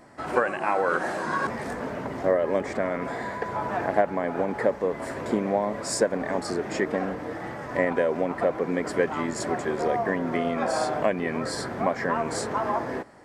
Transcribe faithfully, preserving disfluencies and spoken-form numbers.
for an hour. All right, lunchtime. I have my one cup of quinoa, seven ounces of chicken, and uh, one cup of mixed veggies, which is uh, green beans, onions, mushrooms.